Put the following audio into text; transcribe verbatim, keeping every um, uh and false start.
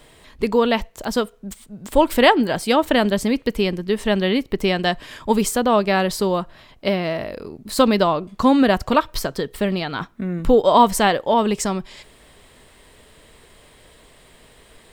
Det går lätt, alltså folk förändras. Jag förändras i mitt beteende, du förändrar ditt beteende. Och vissa dagar så, eh, som idag, kommer att kollapsa typ för den ena. Mm. På, av så här, av liksom...